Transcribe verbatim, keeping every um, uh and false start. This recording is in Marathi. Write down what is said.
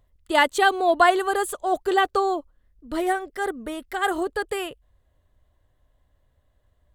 त्याच्या मोबाईलवरच ओकला तो. भयंकर बेकार होतं ते.